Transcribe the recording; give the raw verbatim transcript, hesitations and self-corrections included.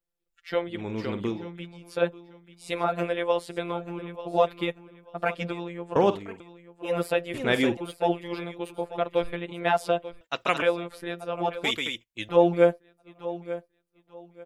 В чем ему нужно было убедиться? Симага наливал себе новую рюмку водки, опрокидывал ее в рот и, насадив на вилку с полдюжины кусков картофеля и мяса, отправлял ее вслед за водкой и долго, и долго, и долго